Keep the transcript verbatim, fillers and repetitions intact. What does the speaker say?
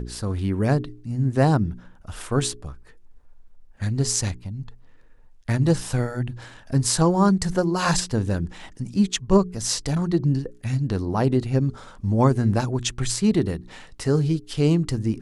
So he read in them a first book, and a second, and a third, and so on to the last of them, and each book astounded and delighted him more than that which preceded it, till he came to the